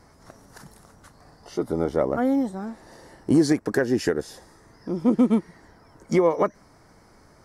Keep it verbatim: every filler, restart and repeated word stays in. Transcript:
Что ты нажала? А я не знаю. Язык покажи еще раз. Его вот